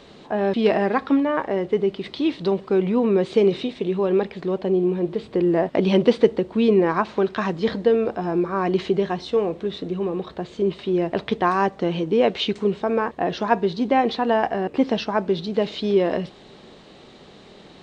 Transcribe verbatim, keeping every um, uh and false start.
في رقمنا زاد كيف كيف. دونك اليوم سينفيف اللي هو المركز الوطني لمهندسه لهندسه التكوين عفوا قاعد يخدم مع لي فيدراسيون بلوس اللي هما مختصين في القطاعات هذه باش يكون فما شعب جديده ان شاء الله، ثلاثه شعب جديده في